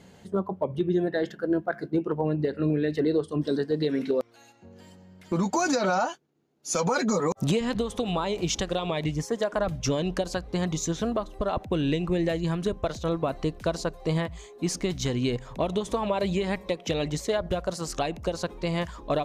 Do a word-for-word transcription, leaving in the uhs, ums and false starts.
इसमें आपको पबजी बीजी में टेस्ट करने पर कितनी परफॉर्मेंस देखने को मिल रही है। चलिए दोस्तों हम चलते थे गेमिंग की ओर। रुको जरा सबर करो। ये है दोस्तों माय इंस्टाग्राम आईडी, जिससे जाकर आप ज्वाइन कर सकते हैं। डिस्क्रिप्शन बॉक्स पर आपको लिंक मिल जाएगी, हमसे पर्सनल बातें कर सकते हैं इसके जरिए। और दोस्तों हमारा ये है टेक चैनल, जिससे आप जाकर सब्सक्राइब कर सकते हैं और